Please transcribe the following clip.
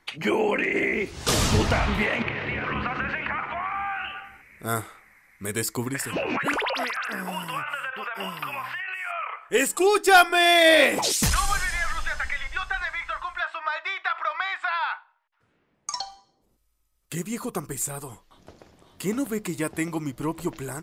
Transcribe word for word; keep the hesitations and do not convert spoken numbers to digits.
Yuri, tú también querías los haces en Japón. Ah, me descubriste. Un justo antes de tu debut como senior. ¡Escúchame! No volveré a Rusia hasta que el idiota de Víctor cumpla su maldita promesa. ¡Qué viejo tan pesado! ¿Qué no ve que ya tengo mi propio plan?